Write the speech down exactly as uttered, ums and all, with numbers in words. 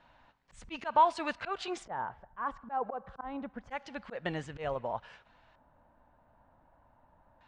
Speak up also with coaching staff. Ask about what kind of protective equipment is available.